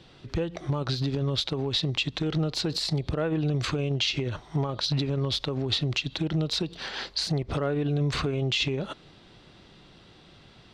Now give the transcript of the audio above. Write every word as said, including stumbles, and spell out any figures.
пять макс девяносто восемь четырнадцать с неправильным эф эн че. макс девяносто восемь четырнадцать с неправильным эф эн че.